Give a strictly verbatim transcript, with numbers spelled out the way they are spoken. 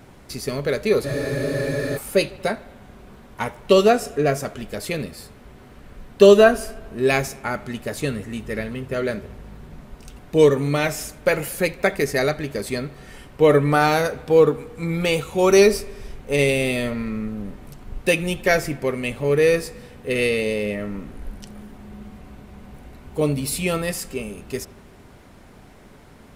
sistema operativo. O sea, afecta a todas las aplicaciones. Todas las aplicaciones, literalmente hablando. Por más perfecta que sea la aplicación, por más, por mejores eh, técnicas y por mejores eh, condiciones que, que